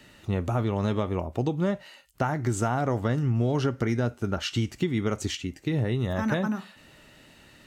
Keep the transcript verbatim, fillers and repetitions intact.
nebavilo, nebavilo a podobne, tak zároveň môže pridať teda štítky, vybrať si štítky, hej, nejaké. Áno, áno.